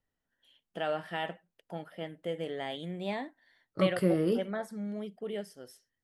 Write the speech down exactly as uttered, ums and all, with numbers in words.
trabajar con gente de la India, pero Ok. con temas muy curiosos.